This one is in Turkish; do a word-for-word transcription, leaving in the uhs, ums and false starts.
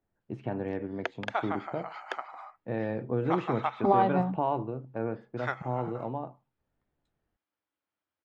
İskender yiyebilmek için kuyrukta. Ee, özlemişim açıkçası. Ya Vay be. biraz pahalı. Evet, biraz pahalı ama